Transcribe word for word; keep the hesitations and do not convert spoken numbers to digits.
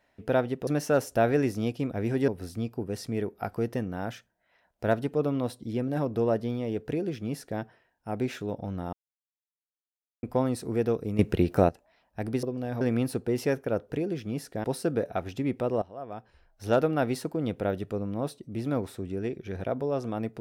Pravdepodobne sme sa stavili s niekým a vyhodil vzniku vesmíru, ako je ten náš. Pravdepodobnosť jemného doladenia je príliš nízka, aby šlo o náhodu. Collins uviedol iný príklad. Ak by z podobného mincu päťdesiatkrát príliš nízka po sebe a vždy by padla hlava, vzhľadom na vysokú nepravdepodobnosť by sme usúdili, že hra bola zmanipulovaná